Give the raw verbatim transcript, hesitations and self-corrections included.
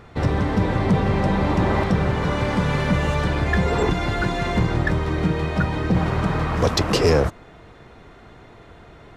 but to care.